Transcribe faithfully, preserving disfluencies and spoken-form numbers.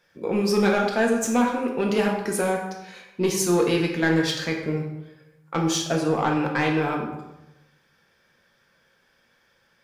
um so eine Radreise zu machen. Und ihr habt gesagt, nicht so ewig lange Strecken am, also an einer